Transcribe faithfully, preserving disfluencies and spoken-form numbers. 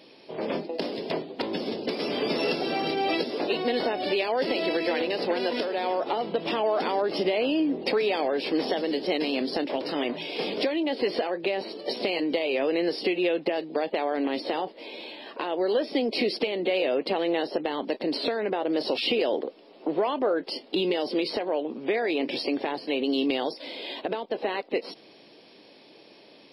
Eight minutes after the hour, thank you for joining us. We're in the third hour of the Power Hour today, three hours from seven to ten a.m. Central Time. Joining us is our guest, Stan Deyo, and in the studio, Doug Breathauer and myself. Uh, we're listening to Stan Deyo telling us about the concern about a missile shield. Robert emails me several very interesting, fascinating emails about the fact that